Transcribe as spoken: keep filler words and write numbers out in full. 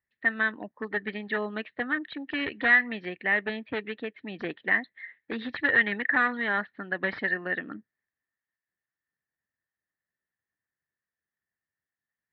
istemem, okulda birinci olmak istemem çünkü gelmeyecekler, beni tebrik etmeyecekler ve hiçbir önemi kalmıyor aslında başarılarımın.